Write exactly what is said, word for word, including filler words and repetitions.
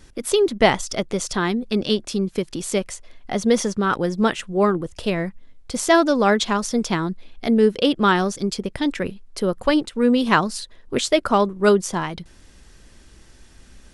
It seemed best at this time, in eighteen fifty-six, as Missus Mott was much worn with care, to sell the large house in town and move eight miles into the country to a quaint, roomy house which they called Roadside.